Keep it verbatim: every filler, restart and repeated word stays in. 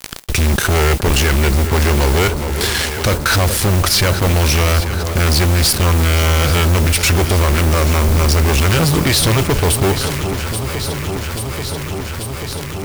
parking podziemny, dwupoziomowy. Taka funkcja pomoże z jednej strony no, być przygotowanym na, na, na zagrożenia, a z drugiej strony po prostu